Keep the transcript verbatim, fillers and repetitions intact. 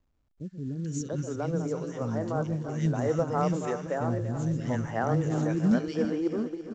Denn solange wir unsere Heimat und Leibe haben, wir fern vom Herrn in der Fremde leben,